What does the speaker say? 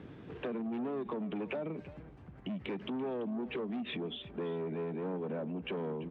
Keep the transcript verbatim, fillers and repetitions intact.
terminó de completar y que tuvo muchos vicios de, de, de obra, mucho,